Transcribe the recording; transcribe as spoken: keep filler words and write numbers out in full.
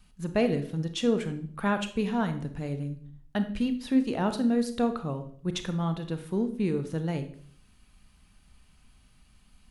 The bailiff and the children crouched behind the paling and peeped through the outermost dog-hole, which commanded a full view of the lake.